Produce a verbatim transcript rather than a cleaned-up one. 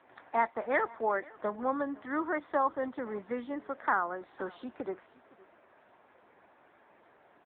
At the airport, the woman threw herself into revision for college so she could ex